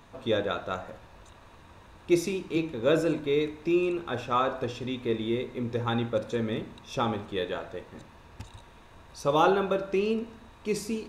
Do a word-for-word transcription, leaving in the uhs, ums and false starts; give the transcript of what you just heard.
किया जाता है। किसी एक गज़ल के तीन अशार तशरीह के लिए इम्तिहानी पर्चे में शामिल किए जाते हैं। सवाल नंबर तीन, किसी